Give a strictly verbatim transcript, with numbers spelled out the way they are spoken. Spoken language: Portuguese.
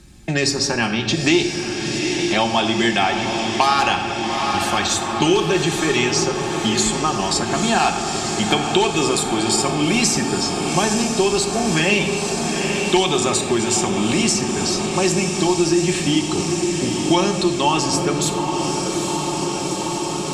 necessariamente de, é uma liberdade para, e faz toda a diferença isso na nossa caminhada. Então todas as coisas são lícitas, mas nem todas convêm. Todas as coisas são lícitas, mas nem todas edificam. O quanto nós estamos